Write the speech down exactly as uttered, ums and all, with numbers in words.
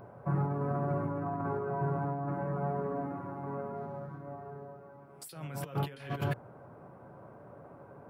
Самый сладкий рэпер.